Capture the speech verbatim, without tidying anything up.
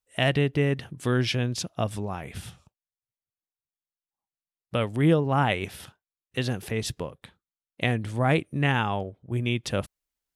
edited versions of life. But real life isn't Facebook. And right now, we need to